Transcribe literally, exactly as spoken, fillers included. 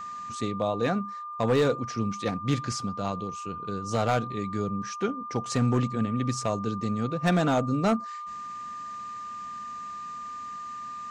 Rusya'yı bağlayan havaya uçurulmuştu. Yani bir kısmı daha doğrusu e, zarar e, görmüştü. Çok sembolik önemli bir saldırı deniyordu. Hemen ardından